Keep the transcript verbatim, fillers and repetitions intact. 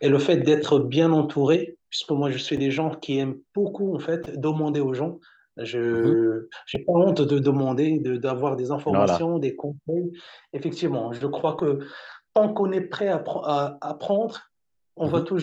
Et le fait d'être bien entouré, puisque moi je suis des gens qui aiment beaucoup en fait demander aux gens. Mhm. Je n'ai pas honte de demander, de- d'avoir des Voilà. informations, des conseils. Effectivement, je crois que tant qu'on est prêt à, appre- à apprendre, on va Mhm. toujours